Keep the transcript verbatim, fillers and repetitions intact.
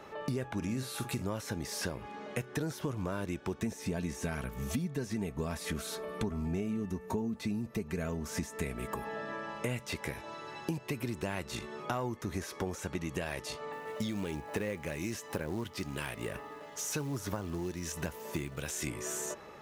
E é por isso que nossa missão é transformar e potencializar vidas e negócios por meio do coaching integral sistêmico. Ética, integridade, autorresponsabilidade e uma entrega extraordinária são os valores da FEBRASIS.